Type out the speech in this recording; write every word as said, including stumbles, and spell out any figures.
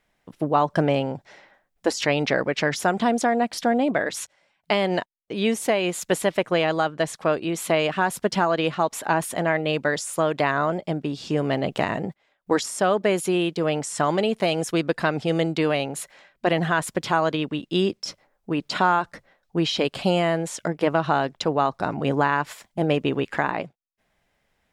welcoming the stranger, which are sometimes our next door neighbors. And you say specifically, I love this quote, you say, hospitality helps us and our neighbors slow down and be human again. We're so busy doing so many things, we become human doings. But in hospitality, we eat, we talk, we shake hands or give a hug to welcome. We laugh and maybe we cry.